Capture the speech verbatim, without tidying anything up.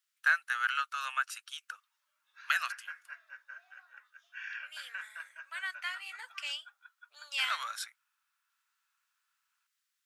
Tante verlo todo más chiquito. Menos tiempo. Mima, bueno, está bien, ok. Ya. No lo voy a decir.